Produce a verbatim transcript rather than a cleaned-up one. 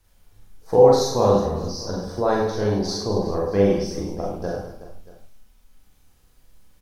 Force squadrons and flight training schools are based in Baghdad.